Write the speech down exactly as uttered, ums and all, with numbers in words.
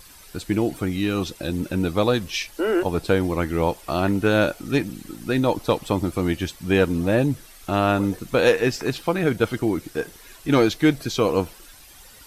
It's been open for years in, in the village mm. of the town where I grew up, and uh, they they knocked up something for me just there and then. And but it's it's funny how difficult, it, you know. It's good to sort of